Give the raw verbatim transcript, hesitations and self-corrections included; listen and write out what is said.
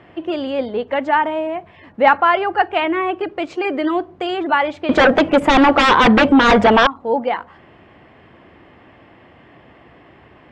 के लिए लेकर जा रहे हैं। व्यापारियों का कहना है कि पिछले दिनों तेज बारिश के चलते किसानों का अधिक माल जमा हो गया।